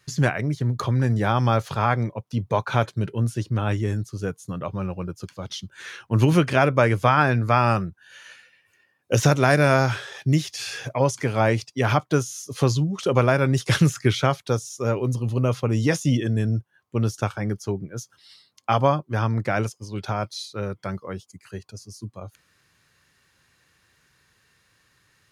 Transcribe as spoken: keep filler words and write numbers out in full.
Müssen wir eigentlich im kommenden Jahr mal fragen, ob die Bock hat, mit uns sich mal hier hinzusetzen und auch mal eine Runde zu quatschen. Und wo wir gerade bei Wahlen waren, es hat leider nicht ausgereicht. Ihr habt es versucht, aber leider nicht ganz geschafft, dass äh, unsere wundervolle Jessie in den Bundestag reingezogen ist. Aber wir haben ein geiles Resultat äh, dank euch gekriegt. Das ist super.